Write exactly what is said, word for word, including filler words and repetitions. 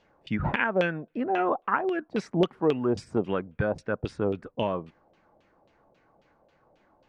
If you haven't, you know, I would just look for a list of like best episodes of